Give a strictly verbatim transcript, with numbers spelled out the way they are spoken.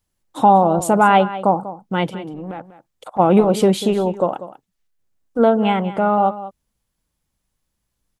ขอสบายก่อนหมายถึงแบบขออยู่ชิลๆก่อนเลิกงานก็